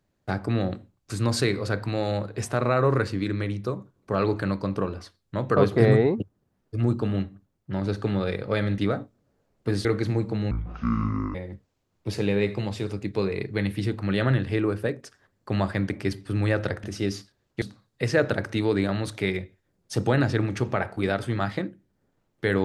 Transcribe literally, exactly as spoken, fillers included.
Está como, pues no sé, o sea, como está raro recibir mérito por algo que no controlas, ¿no? Pero es, Ok. es muy, es muy común, ¿no? O sea, es como de, obviamente iba, pues creo que es muy común que pues se le dé como cierto tipo de beneficio, como le llaman el halo effect, como a gente que es pues muy atractiva, si es ese atractivo, digamos que se pueden hacer mucho para cuidar su imagen, pero